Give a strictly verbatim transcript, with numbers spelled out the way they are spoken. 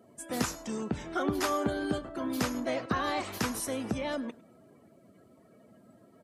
Let's do. I'm gonna look them in their eye and say, yeah, me.